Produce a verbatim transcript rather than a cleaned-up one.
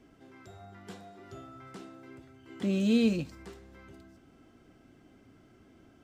ดี